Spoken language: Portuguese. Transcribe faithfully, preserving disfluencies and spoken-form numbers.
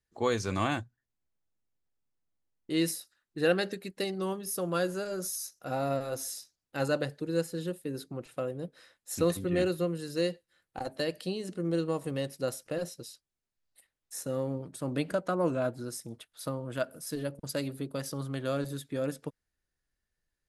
coisa, não é? Isso. Geralmente o que tem nome são mais as, as, as aberturas dessas defesas, como eu te falei, né? São os Entendi. primeiros, vamos dizer, até quinze primeiros movimentos das peças são, são bem catalogados, assim. Tipo, são, já, você já consegue ver quais são os melhores e os piores